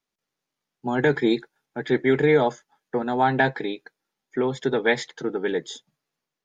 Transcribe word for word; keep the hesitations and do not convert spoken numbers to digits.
Murder Creek, a tributary of Tonawanda Creek, flows to the west through the village.